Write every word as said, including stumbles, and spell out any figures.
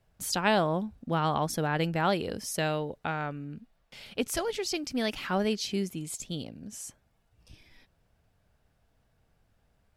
style while also adding value. So um, it's so interesting to me, like how they choose these teams.